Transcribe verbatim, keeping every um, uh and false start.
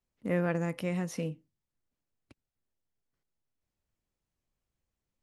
De verdad que es así.